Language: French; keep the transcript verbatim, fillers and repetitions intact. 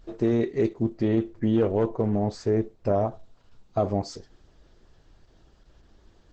Arrêter, écouter, puis recommencer à avancer.